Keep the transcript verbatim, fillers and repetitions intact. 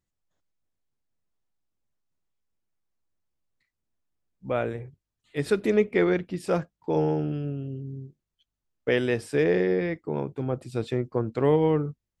Vale. Eso tiene que ver quizás con P L C, con automatización y control.